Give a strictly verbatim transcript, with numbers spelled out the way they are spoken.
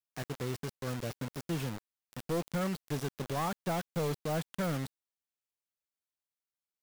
as a basis for investment decision. For full terms, visit the block dot co slash terms